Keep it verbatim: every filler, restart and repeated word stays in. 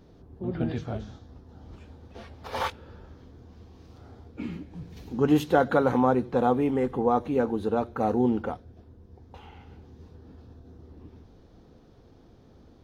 one twenty-five. गुज़िश्ता कल हमारी तरावी में एक वाक़िया गुजरा कारून का।